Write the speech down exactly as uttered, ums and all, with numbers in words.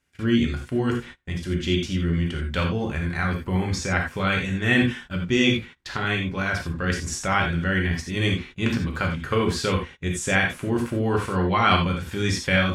three in the fourth, thanks to a J T Realmuto double and an Alec Boehm sac fly, and then a big tying blast from Bryson Stott in the very next inning into McCovey Cove. So it sat four four for a while, but the Phillies failed